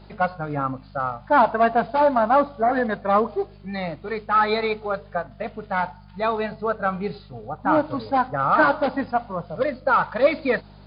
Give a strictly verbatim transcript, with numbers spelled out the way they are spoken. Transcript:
Kas nav jāmaksā? Kā, vai tas saimā nav spļaujamie trauki? Nē, tur ir tā ierīkots, ka deputāts spļauj viens otram virsū. Tā, no, tu saki, kā tas ir saprotams? Tur ir tā, kreisies